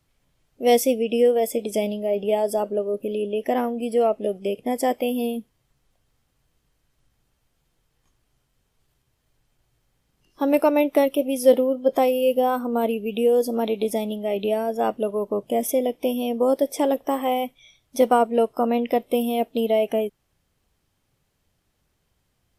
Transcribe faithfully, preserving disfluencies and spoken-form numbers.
वैसे वीडियो वैसे designing ideas आप लोगों के लिए लेकर आऊँगी जो आप लोग देखना चाहते हैं। हमें कमेंट करके भी ज़रूर बताइएगा हमारी वीडियोस, हमारे डिज़ाइनिंग आइडियाज़ आप लोगों को कैसे लगते हैं। बहुत अच्छा लगता है जब आप लोग कमेंट करते हैं, अपनी राय का